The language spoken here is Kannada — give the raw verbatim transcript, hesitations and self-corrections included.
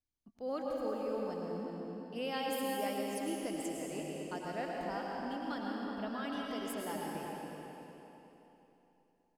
ಪೋರ್ಟ್ಫೋಲಿಯೊವನ್ನು ಎಐಸಿಐ ಸ್ವೀಕರಿಸಿದರೆ ಅದರರ್ಥ ನಿಮ್ಮನ್ನು ಪ್ರಮಾಣೀಕರಿಸಲಾಗಿದೆ.